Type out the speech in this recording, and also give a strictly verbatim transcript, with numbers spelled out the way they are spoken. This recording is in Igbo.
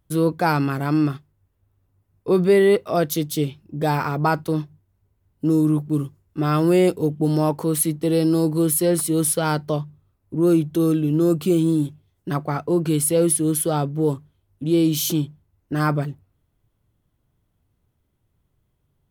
izu ụka a mara mma. Obere ọchịchị ga-agbatụ n'urukpuru ma nwee okpomọkụ sitere n'ogo Celsius atọ ruo itoolu n'oge ehihie nakwa oge Celsius abụọ ruo isii n'abalị.